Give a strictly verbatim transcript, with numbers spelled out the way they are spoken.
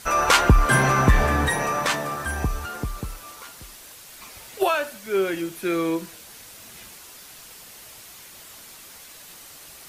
What's good, YouTube?